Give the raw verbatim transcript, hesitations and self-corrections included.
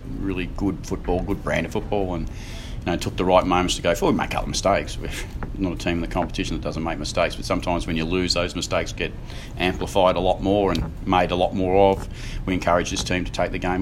Really good football, good brand of football, and you know, took the right moments to go forward. We make other mistakes. We're not a team in the competition that doesn't make mistakes, but sometimes when you lose, those mistakes get amplified a lot more and made a lot more of. We encourage this team to take the game